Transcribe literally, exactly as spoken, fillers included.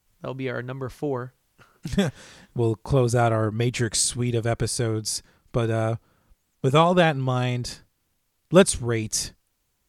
That'll be our number four. We'll close out our Matrix suite of episodes. But uh, with all that in mind, let's rate